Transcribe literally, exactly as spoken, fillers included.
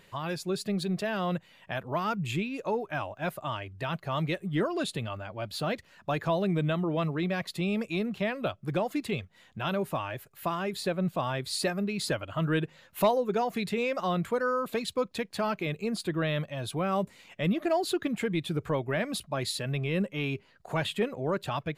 Hottest listings in town at rob golfi dot com. Get your listing on that website by calling the number one RE/MAX team in Canada, the Golfi team, nine oh five, five seven five, seven seven zero zero. Follow the Golfi team on Twitter, Facebook, TikTok, and Instagram as well. And you can also contribute to the programs by sending in a question or a topic